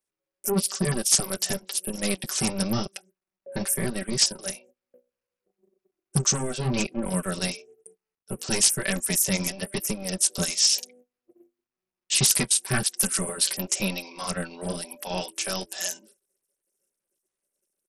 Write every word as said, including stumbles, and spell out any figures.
It was clear that some attempt has been made to clean them up, and fairly recently. The drawers are neat and orderly, a place for everything and everything in its place. She skips past the drawers containing modern rolling ball gel pens.